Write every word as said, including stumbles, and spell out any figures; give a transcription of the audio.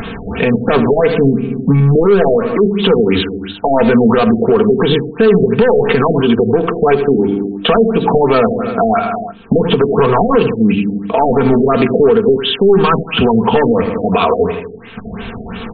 and start writing more histories of the Mugabe quarter, because it's saying the book, and obviously the book tries to tries to cover uh, most of the chronology of the Mugabe quarter. There's so much to uncover about it.